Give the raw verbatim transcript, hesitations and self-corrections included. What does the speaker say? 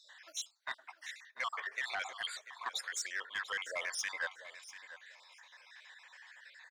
No, you're right. You're right.